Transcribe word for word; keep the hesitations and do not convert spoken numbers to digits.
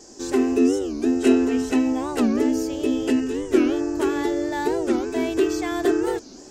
伤心就会想到我的心，你快乐我对你笑得不